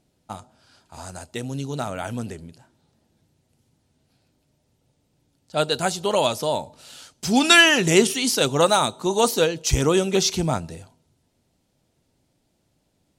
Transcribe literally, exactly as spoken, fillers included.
아, 아, 나 때문이구나를 알면 됩니다. 자, 근데 다시 돌아와서 분을 낼 수 있어요. 그러나 그것을 죄로 연결시키면 안 돼요.